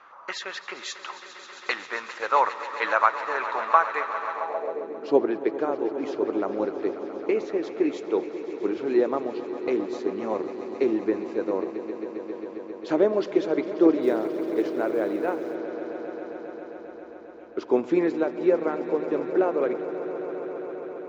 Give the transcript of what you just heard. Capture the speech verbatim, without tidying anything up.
Eso es Cristo, el vencedor en la batalla del combate sobre el pecado y sobre la muerte. Ese es Cristo, por eso le llamamos el Señor, el vencedor. Sabemos que esa victoria es una realidad. Los confines de la tierra han contemplado la victoria.